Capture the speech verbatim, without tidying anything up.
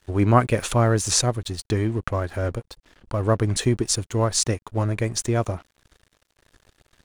"We might get fire as the savages do," replied Herbert, "by rubbing two bits of dry stick one against the other."